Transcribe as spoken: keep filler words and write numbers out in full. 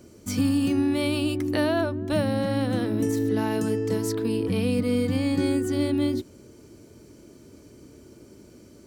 He make the birds fly with dust created in his image.